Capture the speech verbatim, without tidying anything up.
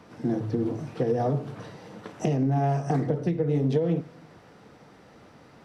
you know, to play out. And uh, I'm particularly enjoying